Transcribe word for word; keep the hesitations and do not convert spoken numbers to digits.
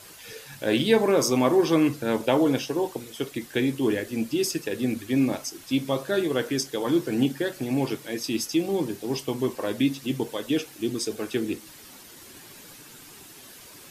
Евро заморожен в довольно широком, но все-таки коридоре один десять — один двенадцать. И пока европейская валюта никак не может найти стимул для того, чтобы пробить либо поддержку, либо сопротивление.